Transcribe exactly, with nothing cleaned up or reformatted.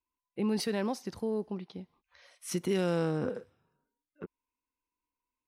Émotionnellement, c'était trop compliqué. C'était... Euh...